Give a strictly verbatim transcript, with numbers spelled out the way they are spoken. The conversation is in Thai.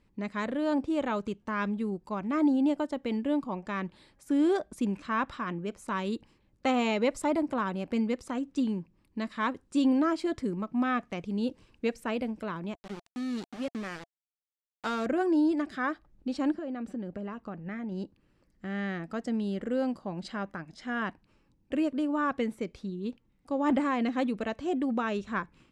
นะคะเรื่องที่เราติดตามอยู่ก่อนหน้านี้เนี่ยก็จะเป็นเรื่องของการซื้อสินค้าผ่านเว็บไซต์แต่เว็บไซต์ดังกล่าวเนี่ยเป็นเว็บไซต์จริงนะคะจริงน่าเชื่อถือมากๆแต่ทีนี้เว็บไซต์ดังกล่าวเนี่ยที่เวียดนามเอ่อเรื่องนี้นะคะดิฉันเคยนำเสนอไปแล้วก่อนหน้านี้อ่าก็จะมีเรื่องของชาวต่างชาติเรียกได้ว่าเป็นเศรษฐีก็ว่าได้นะคะอยู่ประเทศดูไบค่ะ